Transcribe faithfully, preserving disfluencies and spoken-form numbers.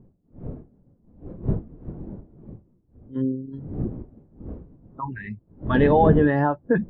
อืม ช่องไหน มาริโอใช่ไหมครับ